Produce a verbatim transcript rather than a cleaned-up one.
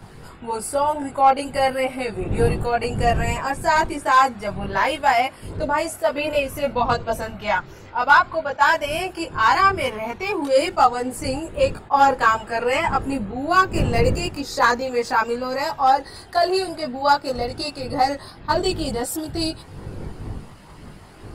वो song recording कर रहे हैं, वीडियो रिकॉर्डिंग कर रहे हैं और साथ ही साथ जब वो लाइव आए तो भाई सभी ने इसे बहुत पसंद किया। अब आपको बता दें कि आरा में रहते हुए पवन सिंह एक और काम कर रहे हैं, अपनी बुआ के लड़के की शादी में शामिल हो रहे हैं और कल ही उनके बुआ के लड़के के घर हल्दी की रस्म थी।